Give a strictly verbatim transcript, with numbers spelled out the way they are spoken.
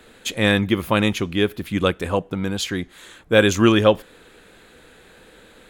and give a financial gift if you'd like to help the ministry. That is really helpful.